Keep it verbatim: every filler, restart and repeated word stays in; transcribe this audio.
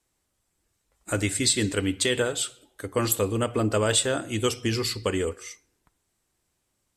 Edifici entre mitgeres que consta d'una planta baixa i dos pisos superiors.